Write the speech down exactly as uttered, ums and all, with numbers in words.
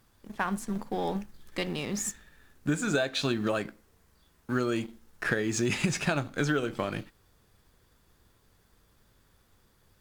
and found some cool, good news. This is actually like really crazy. It's kind of, it's really funny.